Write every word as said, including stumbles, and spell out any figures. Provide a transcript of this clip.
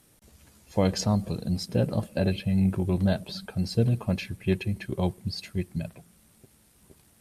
For example, instead of editing Google Maps, consider contributing to OpenStreetMap.